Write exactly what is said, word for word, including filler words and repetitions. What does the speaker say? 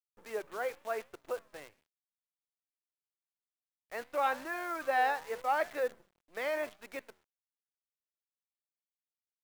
would be a great place to put things. And so I knew that if I could manage to get the